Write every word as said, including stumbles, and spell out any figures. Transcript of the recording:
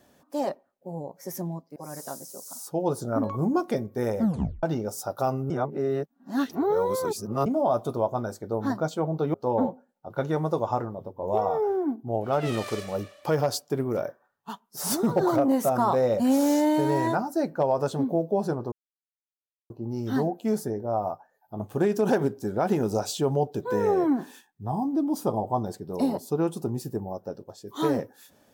でこう進もうって来られたんでしょうか。そうですね、あの、うん、群馬県ってラリーが盛んに、うん、えー、今はちょっとわかんないですけど、はい、昔は本当よと、うん、赤城山とか春菜とかは、うん、もうラリーの車がいっぱい走ってるぐらいすごかったん で, で, でね、なぜか私も高校生の時に同級生が、はい、あのプレイトライブっていうラリーの雑誌を持ってて、うん、なんで持ってたかわかんないですけど、それをちょっと見せてもらったりとかしてて、はい、